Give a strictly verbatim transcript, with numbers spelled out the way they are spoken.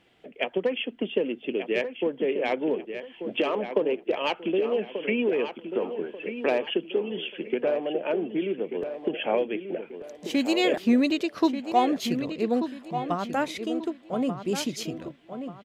এতটাই শক্তিশালী ছিল যে এক পর্যায়ে আগুন জাম্প করে একটি আট লেনের ফ্রিওয়ে অতিক্রম করেছে, প্রায় একশো চল্লিশ ফিট। এটা মানে আনবিলিভেবল, খুব স্বাভাবিক না। সেদিনের হিউমিডিটি খুব কম ছিল এবং বাতাস কিন্তু অনেক বেশি ছিল।